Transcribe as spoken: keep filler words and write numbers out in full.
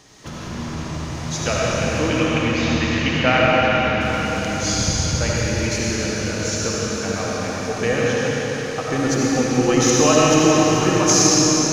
Stato quello che si identificare, sai che esiste estamos no canal Roberto, apenas me contou a história, eu estou repassando